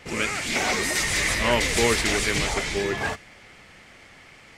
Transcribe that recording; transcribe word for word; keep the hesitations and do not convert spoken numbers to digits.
Oh, of course he would hit my support.